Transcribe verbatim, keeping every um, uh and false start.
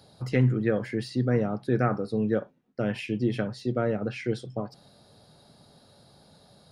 天主教是西班牙最大的宗教，但实际上西班牙的世俗化